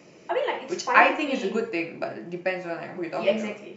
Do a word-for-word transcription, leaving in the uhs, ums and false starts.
I mean like it's which I think is a good thing but depends on like who you talking to.